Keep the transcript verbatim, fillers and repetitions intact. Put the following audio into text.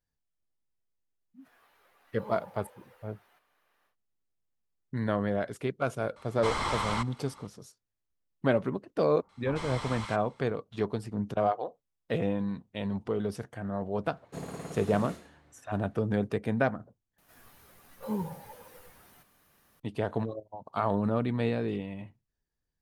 Que pa- pas- pa- no, mira, es que pasa, pasaron, pasaron muchas cosas. Bueno, primero que todo, yo no te había comentado, pero yo conseguí un trabajo en, en un pueblo cercano a Bogotá. Se llama San Antonio del Tequendama y queda como a una hora y media de,